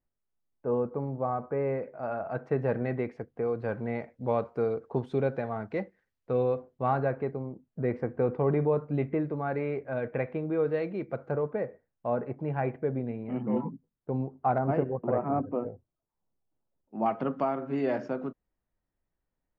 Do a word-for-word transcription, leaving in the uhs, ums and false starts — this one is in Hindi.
तो तुम वहाँ पे अ, अच्छे झरने देख सकते हो। झरने बहुत खूबसूरत है वहाँ के। तो वहाँ जाके तुम देख सकते हो। थोड़ी बहुत लिटिल तुम्हारी ट्रैकिंग भी हो जाएगी पत्थरों पे, और इतनी हाइट पे भी नहीं है, तो हम्म। तुम आराम से भाई वो ट्रैक कर वहाँ सकते पर हो। वाटर पार्क भी ऐसा कुछ